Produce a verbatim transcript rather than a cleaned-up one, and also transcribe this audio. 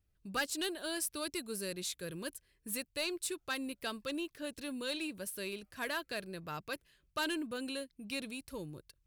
بچنن ٲس توتہِ گُزٲرِش کٔرمٕژ زِ تٔمۍ چھُ پننہِ کمپنی خٲطرٕ مٲلی وسٲیل کھڑا کرنہٕ باپتھ پنُن بنگلہٕ گِروی تھوٚومُت۔